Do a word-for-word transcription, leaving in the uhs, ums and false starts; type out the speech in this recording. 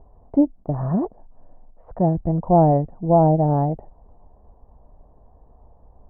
"Did that?" Scrap inquired, wide-eyed.